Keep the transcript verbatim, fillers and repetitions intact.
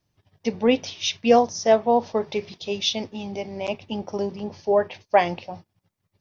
The British built several fortifications in the neck including Fort Franklin.